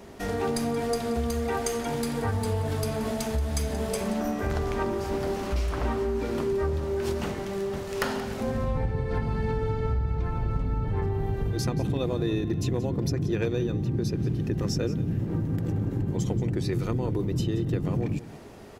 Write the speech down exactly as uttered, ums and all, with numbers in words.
C'est important d'avoir des, des petits moments comme ça qui réveillent un petit peu cette petite étincelle. On se rend compte que c'est vraiment un beau métier, qu'il y a vraiment du...